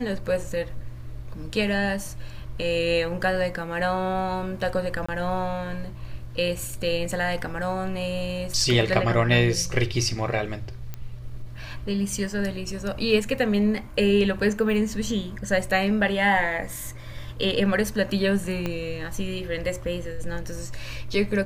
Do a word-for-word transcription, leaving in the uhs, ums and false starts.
los puedes hacer como quieras. Eh, un caldo de camarón, tacos de camarón, este, ensalada de camarones. Sí, el camarón es riquísimo realmente. Delicioso, delicioso. Y es que también eh, lo puedes comer en sushi. O sea, está en varias... Eh, en varios platillos de así de diferentes países, ¿no? Entonces yo creo